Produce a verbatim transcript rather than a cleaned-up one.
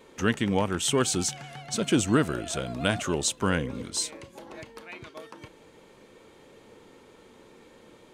drinking water sources such as rivers and natural springs.